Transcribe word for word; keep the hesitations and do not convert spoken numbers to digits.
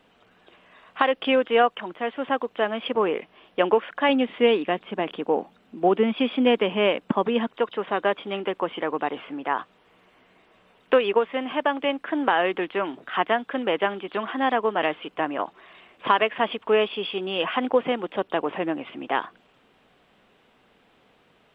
하르키우 지역 경찰 수사국장은 십오일 영국 스카이뉴스에 이같이 밝히고 모든 시신에 대해 법의학적 조사가 진행될 것이라고 말했습니다. 또 이곳은 해방된 큰 마을들 중 가장 큰 매장지 중 하나라고 말할 수 있다며 사백사십구의 시신이 한 곳에 묻혔다고 설명했습니다.